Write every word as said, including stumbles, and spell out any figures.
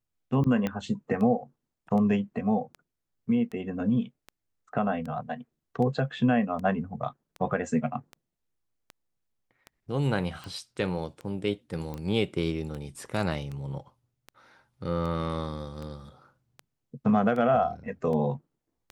どんなに走っても飛んでいっても見えているのにつかないのは何？到着しないのは何の方が分かりやすいかな？どんなに走っても飛んでいっても見えているのにつかないもの。うーん。まあだから、うんえっと、